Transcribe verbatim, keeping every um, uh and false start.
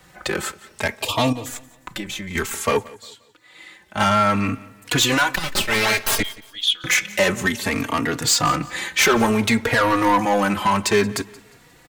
that kind of gives you your focus. Um, because you're not going to try to research everything under the sun. Sure, when we do paranormal and haunted